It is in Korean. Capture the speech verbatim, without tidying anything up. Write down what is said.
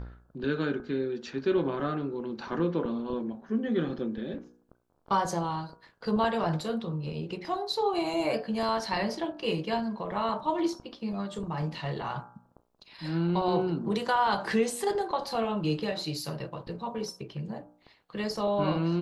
내가 이렇게 제대로 말하는 거는 다르더라. 막 그런 얘기를 하던데. 맞아. 그 말에 완전 동의해. 이게 평소에 그냥 자연스럽게 얘기하는 거랑 퍼블릭 스피킹은 좀 많이 달라. 어, 음, 우리가 글 쓰는 것처럼 얘기할 수 있어야 되거든, 퍼블릭 스피킹은. 그래서 음.